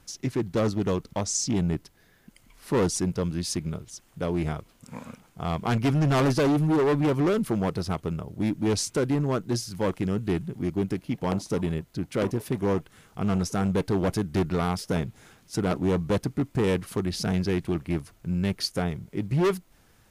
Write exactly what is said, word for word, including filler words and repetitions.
if it does without us seeing it first in terms of signals that we have. Right. Um, and given the knowledge that even we, what we have learned from what has happened now, we, we are studying what this volcano did. We're going to keep on studying it to try to figure out and understand better what it did last time, so that we are better prepared for the signs that it will give next time. It behaved